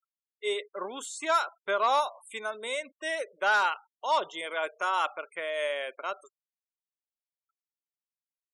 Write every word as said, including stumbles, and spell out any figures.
e Russia però finalmente da oggi in realtà, perché tra l'altro